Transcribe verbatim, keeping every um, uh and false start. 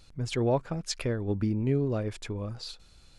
Mister Walcott's care will be new life to us.